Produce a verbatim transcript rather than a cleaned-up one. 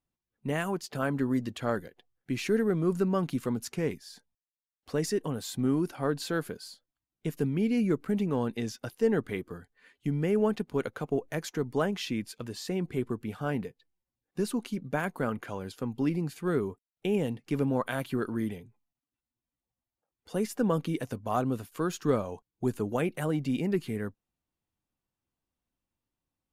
Now it's time to read the target. Be sure to remove the monkey from its case. Place it on a smooth, hard surface. If the media you're printing on is a thinner paper, you may want to put a couple extra blank sheets of the same paper behind it. This will keep background colors from bleeding through and give a more accurate reading. Place the monkey at the bottom of the first row with the white L E D indicator